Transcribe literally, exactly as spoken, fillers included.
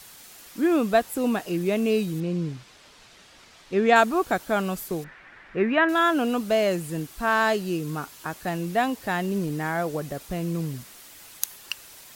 Wim betel ma ewia na eyi n'anim. Ewia abro kakra no so, ewia na anu no bezin pa ye ma akandanka ni nyinara wada pen no mu.